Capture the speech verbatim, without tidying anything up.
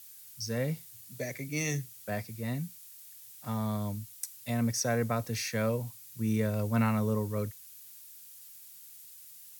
Zay. Back again. Back again. Um, and I'm excited about this show. We uh, went on a little road